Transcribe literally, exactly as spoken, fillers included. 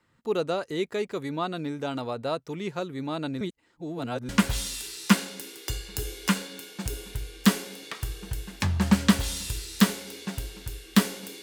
ಮಣಿಪುರದ ಏಕೈಕ ವಿಮಾನ ನಿಲ್ದಾಣವಾದ ತುಲಿಹಲ್ ವಿಮಾನ ನಿಲ್ದಾಣವು